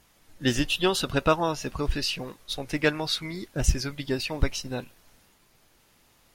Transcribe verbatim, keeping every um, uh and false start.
Les étudiants se préparant à ces professions sont également soumis à ces obligations vaccinales.